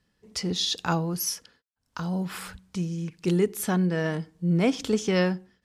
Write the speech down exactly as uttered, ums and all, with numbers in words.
Tisch aus auf die glitzernde nächtliche